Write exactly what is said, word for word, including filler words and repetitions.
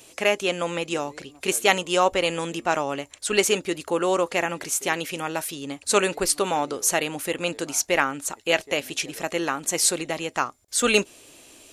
concreti e non mediocri, cristiani di opere e non di parole, sull'esempio di coloro che erano cristiani fino alla fine. Solo in questo modo saremo fermento di speranza e artefici di fratellanza e solidarietà. Sull'importanza